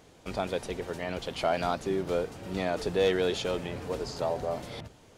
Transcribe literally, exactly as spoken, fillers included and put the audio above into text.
Sometimes I take it for granted, which I try not to, but, you know, today really showed me what this is all about.